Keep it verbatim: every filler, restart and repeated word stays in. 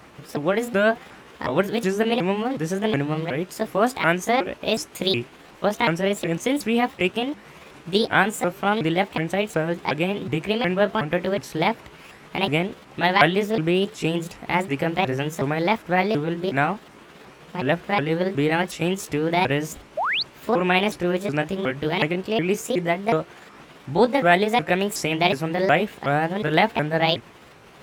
So what is the uh, what is which is the minimum one? This is the minimum, right? So first answer is three. First answer is three. And since we have taken the answer from the left hand side, so again decrement by pointer to its left, and again my values will be changed as the comparison. So my left value will be now my left value will be now changed to that is four minus two, which is nothing but two, and I can clearly see that the, both the values are coming same, that is from the right uh, the left and the right.